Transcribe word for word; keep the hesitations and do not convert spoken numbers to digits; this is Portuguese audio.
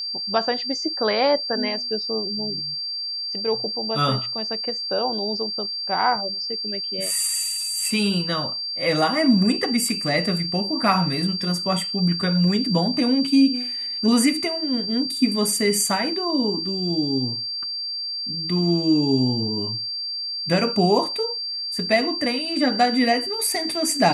bastante bicicleta, né? As pessoas não se preocupam bastante Ah, com essa questão, não usam tanto carro, não sei como é que é. sim, não. É, lá é muita bicicleta, eu vi pouco carro mesmo. O transporte público é muito bom. Tem um que. Inclusive, tem um, um que você sai do, do, do, do aeroporto, você pega o trem e já dá direto no centro da cidade.